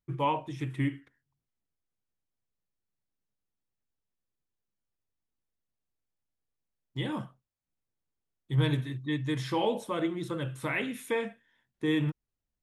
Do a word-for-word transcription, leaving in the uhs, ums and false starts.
Sympathischer Typ. Ja. Ich meine, der, der Scholz war irgendwie so eine Pfeife. Den